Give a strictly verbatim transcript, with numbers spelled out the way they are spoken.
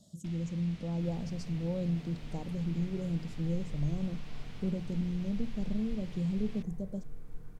Si quiere ser un payaso, sino en tus tardes libres, en tus fines de semana, pero termina tu carrera, que es algo que a ti te apasiona.